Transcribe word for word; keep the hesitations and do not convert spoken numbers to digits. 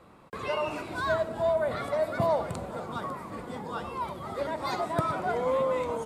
Stand forward, stand forward.